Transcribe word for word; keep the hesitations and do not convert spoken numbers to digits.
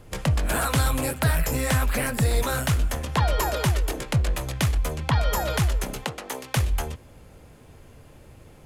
Она мне так необходима.